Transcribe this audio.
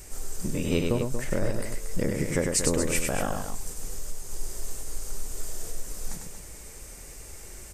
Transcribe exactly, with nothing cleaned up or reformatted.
Vehicle, truck, there's your truck storage file.